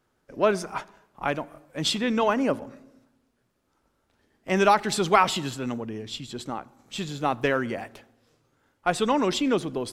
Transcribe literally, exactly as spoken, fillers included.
What is, I don't, and she didn't know any of them. And the doctor says, wow, she just doesn't know what it is. She's just not, she's just not there yet. I said, no, no, she knows what those